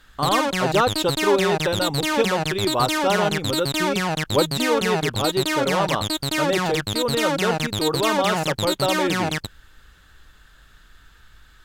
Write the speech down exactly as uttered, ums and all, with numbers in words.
આમ અજાતશત્રુએ તેના મુખ્યમંત્રી વાસ્કારાની મદદથી વજ્જીઓને વિભાજિત કરવામાં અને ચૈત્યોને અંદરથી તોડવામાં સફળતા મેળવી.